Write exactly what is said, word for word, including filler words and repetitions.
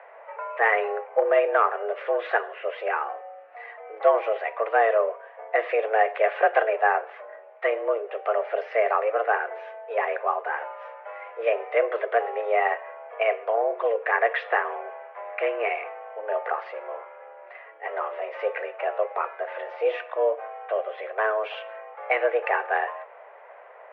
Tem uma enorme função social. Dom José Cordeiro afirma que a fraternidade tem muito para oferecer à liberdade e à igualdade. E em tempo de pandemia é bom colocar a questão: quem é o meu próximo? A nova encíclica do Papa Francisco, Todos Irmãos, é dedicada